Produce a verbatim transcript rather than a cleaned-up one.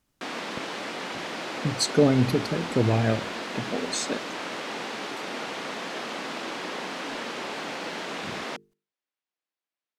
It's going to take a while, the boy said.